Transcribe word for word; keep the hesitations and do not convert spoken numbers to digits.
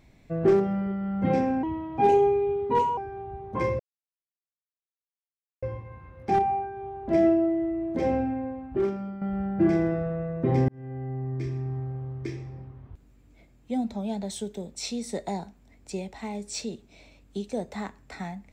用同样的速度七十二节拍器，一个踏弹